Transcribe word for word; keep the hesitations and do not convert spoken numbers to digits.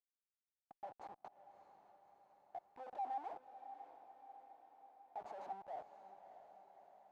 अच्छा क्या नाम है? अच्छा शंकर।